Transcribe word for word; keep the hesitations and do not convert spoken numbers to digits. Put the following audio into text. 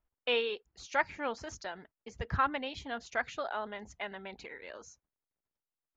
A "structural system" is the combination of structural elements and their materials.